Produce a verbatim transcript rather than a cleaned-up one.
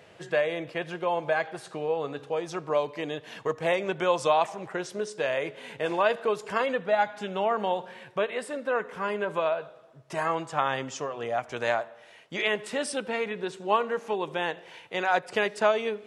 Day and kids are going back to school and the toys are broken and we're paying the bills off from Christmas Day and life goes kind of back to normal, but isn't there kind of a downtime shortly after that? You anticipated this wonderful event, and I, can I tell you,